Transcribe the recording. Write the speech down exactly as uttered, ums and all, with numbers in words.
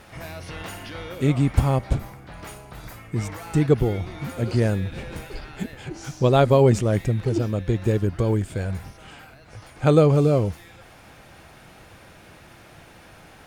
Iggy Pop is diggable again. Well, I've always liked him because I'm a big David Bowie fan. Hello, hello.